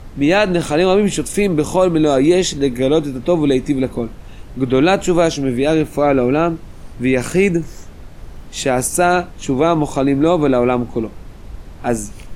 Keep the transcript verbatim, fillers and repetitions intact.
מיד נחלים רבים שוטפים בכל מלוא היש לגלות את הטוב ולהיטיב לכל. גדולה תשובה שמביאה רפואה לעולם, ויחיד שעשה תשובה מוחלים לו ולעולם כולו. אז